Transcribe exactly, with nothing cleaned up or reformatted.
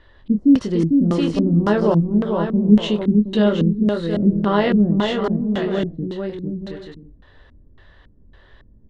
Seated in my rock, she could tell the entire I waited.